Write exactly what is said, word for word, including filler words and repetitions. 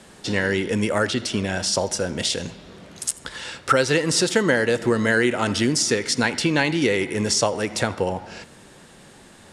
in the Argentina Salta mission. President and Sister Meredith were married on June sixth, nineteen ninety-eight in the Salt Lake Temple.